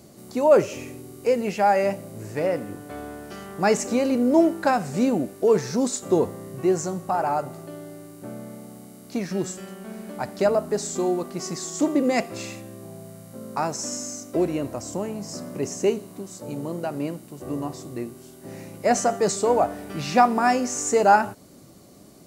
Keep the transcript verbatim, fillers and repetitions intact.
que hoje ele já é velho, mas que ele nunca viu o justo desamparado. Que justo? Aquela pessoa que se submete às orientações, preceitos e mandamentos do nosso Deus. Essa pessoa jamais será